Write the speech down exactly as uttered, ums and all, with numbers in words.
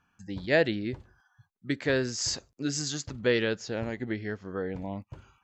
the Yeti, because this is just the beta, so I'm not gonna be here for very long.